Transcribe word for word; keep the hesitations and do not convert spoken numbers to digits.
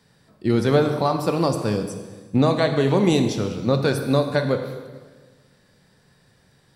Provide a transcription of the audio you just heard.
И у тебя этот хлам все равно остается. Но как бы его меньше уже. Ну, то есть, но как бы...